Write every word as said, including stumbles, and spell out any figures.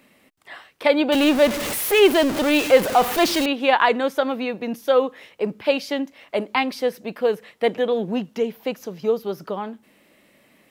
Can you believe it? Season three is officially here. I know some of you have been so impatient and anxious because that little weekday fix of yours was gone.